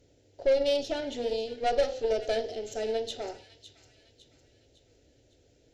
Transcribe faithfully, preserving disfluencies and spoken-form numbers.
Koh Mui Hiang Julie, Robert Fullerton and Simon Chua.